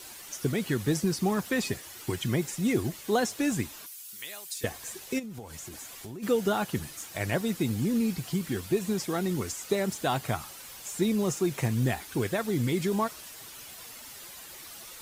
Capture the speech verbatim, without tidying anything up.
to make your business more efficient, which makes you less busy. Mail checks, invoices, legal documents, and everything you need to keep your business running with Stamps dot com. Seamlessly connect with every major market.